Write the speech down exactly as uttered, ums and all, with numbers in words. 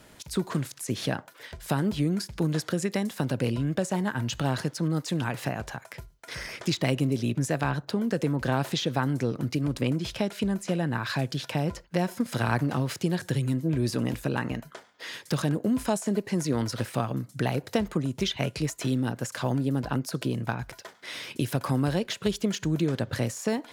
Zukunftssicher, fand jüngst Bundespräsident van der Bellen bei seiner Ansprache zum Nationalfeiertag. Die steigende Lebenserwartung, der demografische Wandel und die Notwendigkeit finanzieller Nachhaltigkeit werfen Fragen auf, die nach dringenden Lösungen verlangen. Doch eine umfassende Pensionsreform bleibt ein politisch heikles Thema, das kaum jemand anzugehen wagt. Eva Komarek spricht im Studio der Presse